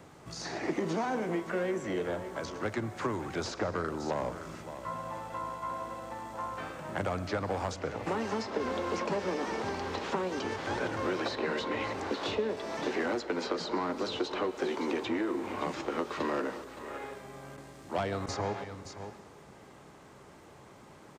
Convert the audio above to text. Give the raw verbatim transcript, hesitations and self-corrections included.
You're driving me crazy, you know. As Rick and Prue discover love. And on General Hospital. My husband is clever enough to find you. That really scares me. It should. If your husband is so smart, let's just hope that he can get you off the hook for murder. Ryan's Hope.